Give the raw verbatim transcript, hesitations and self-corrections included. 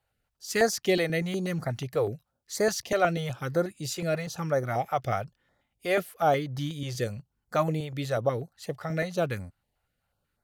Chess गेलेनायनि नेमखान्थिखौ chess खेलानि हादोर इसिङारि सामलायग्रा आफाद एफ आइ डि इ जों गावनि बिजाबाव सेबखांनाय जादों।